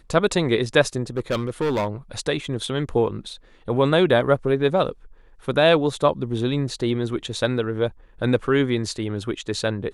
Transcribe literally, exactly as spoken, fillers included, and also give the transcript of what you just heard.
Tabatinga is destined to become before long a station of some importance and will no doubt rapidly develop, for there will stop the Brazilian steamers which ascend the river and the Peruvian steamers which descend it.